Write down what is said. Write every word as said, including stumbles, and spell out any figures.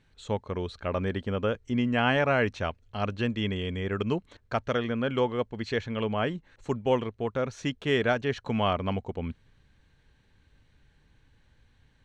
സോക്കറൂസ് കടന്നിരിക്കുന്നത്. ഇനി ഞായറാഴ്ച അർജന്റീനയെ നേരിടുന്നു. ഖത്തറിൽ നിന്ന് ലോകകപ്പ് വിശേഷങ്ങളുമായി football reporter C K Rajesh Kumar നമുക്കൊപ്പം.